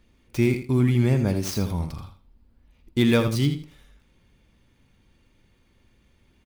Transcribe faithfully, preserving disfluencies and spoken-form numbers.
Théo lui-même allait se rendre. Il leur dit